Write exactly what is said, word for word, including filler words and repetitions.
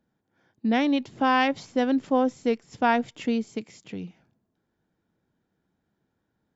nine eight five seven four six five three six three